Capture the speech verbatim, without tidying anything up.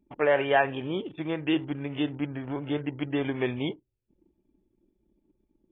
exemplaire yaa ngi nii su ngeen dee bind ngeen bind ngeen di bindee lu mel nii